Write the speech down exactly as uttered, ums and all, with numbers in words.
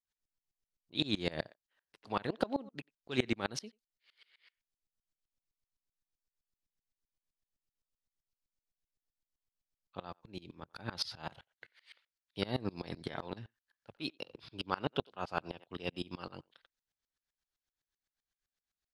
Iya. Kemarin kamu di kuliah di mana sih? Kalau aku di Makassar. Ya lumayan jauh lah. Tapi eh, gimana tuh perasaannya kuliah di Malang?